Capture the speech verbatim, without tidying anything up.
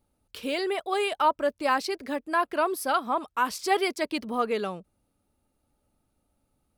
खेलमे ओहि अप्रत्याशित घटनाक्रमसँ हम आश्चर्यचकित भऽ गेलहुँ।